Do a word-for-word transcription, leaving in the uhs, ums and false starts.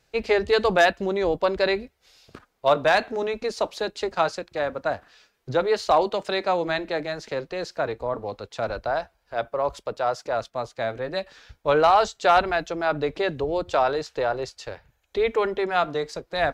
खेलती है तो बैत मुनी ओपन करेगी। और बैत मुनी की सबसे अच्छी खासियत क्या है पता है, जब ये साउथ अफ्रीका वुमेन के अगेंस्ट खेलते हैं इसका रिकॉर्ड बहुत अच्छा रहता है, अप्रॉक्स पचास के आसपास का एवरेज है। और लास्ट चार मैचों में आप देखिए दो चालीस, तैयालीस, छह। टी ट्वेंटी में आप देख सकते हैं